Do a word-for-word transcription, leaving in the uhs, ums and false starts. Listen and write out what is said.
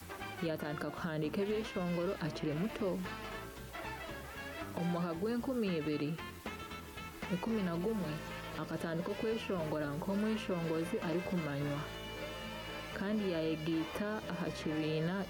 yatandika kuhandiika ebyeshongoro akiri muto. Omu mwaka gw'enkumi ibiri ekumi na gumwe akatandika okweshongora nk'omweshongozi arikumanywa kandi yayegiita aha kibiina